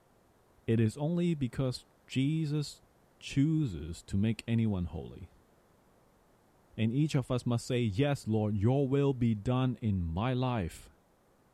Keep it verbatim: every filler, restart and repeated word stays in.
It is only because Jesus chooses to make anyone holy. And each of us must say, yes, Lord, your will be done in my life.